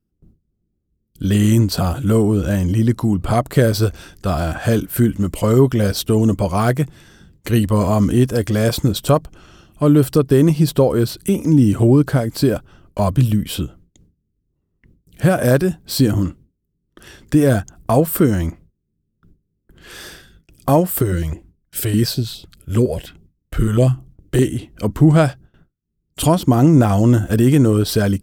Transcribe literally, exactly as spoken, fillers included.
Lægen tager låget af en lille gul papkasse, der er halvt fyldt med prøveglas stående på række, griber om et af glassenes top og løfter denne histories egentlige hovedkarakter op i lyset. Her er det, siger hun. Det er afføring. Afføring, fæses, lort, pøller, bæ og puha. Trods mange navne er det ikke noget særligt